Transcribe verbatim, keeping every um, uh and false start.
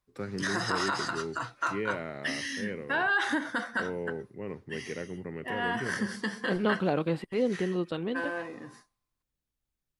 estás en un hobby que yo quiera hacer o, o, bueno, me quiera comprometer, ¿me entiendes? No, claro que sí, entiendo totalmente. Ay,